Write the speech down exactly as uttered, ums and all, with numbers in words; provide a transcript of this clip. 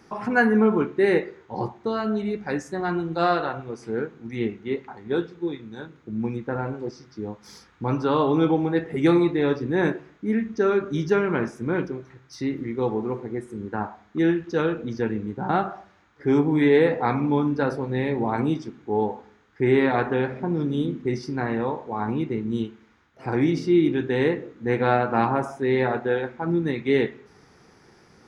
하나님을 볼 때 어떠한 일이 발생하는가라는 것을 우리에게 알려주고 있는 본문이다라는 것이지요. 먼저 오늘 본문의 배경이 되어지는 일 절, 이 절 말씀을 좀 같이 읽어보도록 하겠습니다. 일 절, 이 절입니다. 그 후에 암몬 자손의 왕이 죽고 그의 아들 한운이 대신하여 왕이 되니 다윗이 이르되 내가 나하스의 아들 한운에게